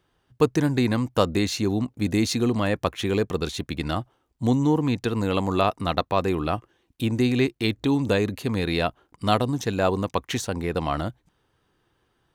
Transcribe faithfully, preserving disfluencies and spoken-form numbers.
മുപ്പത്തിരണ്ട് ഇനം തദ്ദേശീയവും വിദേശികളുമായ പക്ഷികളെ പ്രദർശിപ്പിക്കുന്ന മുന്നൂറ് മീറ്റർ നീളമുള്ള നടപ്പാതയുള്ള ഇന്ത്യയിലെ ഏറ്റവും ദൈർഘ്യമേറിയ നടന്നുചെല്ലാവുന്ന പക്ഷിസങ്കേതമാണ്